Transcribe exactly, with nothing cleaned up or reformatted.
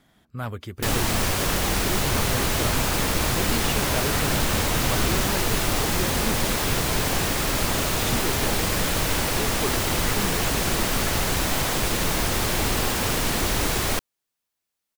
Навыки преодоления.